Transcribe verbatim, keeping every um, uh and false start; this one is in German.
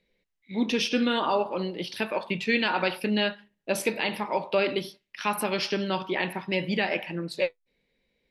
gute Stimme auch und ich treffe auch die Töne, aber ich finde, es gibt einfach auch deutlich krassere Stimmen noch, die einfach mehr Wiedererkennungswert